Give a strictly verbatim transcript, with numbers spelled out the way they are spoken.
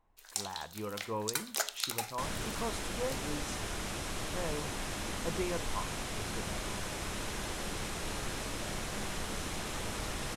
Glad you're a-going, she went on, because today is, well, a day apart, isn't it?